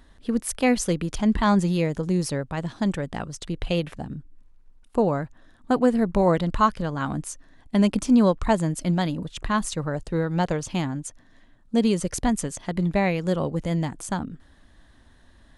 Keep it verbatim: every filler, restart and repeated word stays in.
he would scarcely be ten pounds a year the loser by the hundred that was to be paid for them. For, what with her board and pocket allowance, and the continual presents in money which passed to her through her mother's hands, Lydia's expenses had been very little within that sum.